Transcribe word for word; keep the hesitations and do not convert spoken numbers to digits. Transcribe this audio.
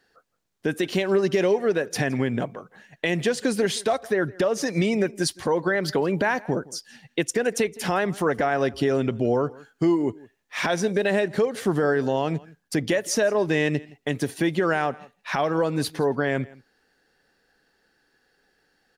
that they can't really get over that ten win number. And just because they're stuck there doesn't mean that this program's going backwards. It's going to take time for a guy like Kalen DeBoer, who hasn't been a head coach for very long, to get settled in and to figure out how to run this program